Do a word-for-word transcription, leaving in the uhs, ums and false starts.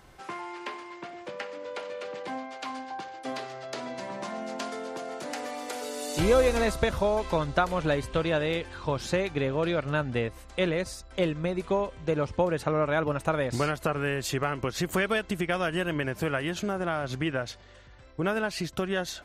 Y hoy en El Espejo contamos la historia de José Gregorio Hernández. Él es el médico de los pobres. Álvaro Real, buenas tardes. Buenas tardes, Iván. Pues sí, fue beatificado ayer en Venezuela y es una de las vidas, una de las historias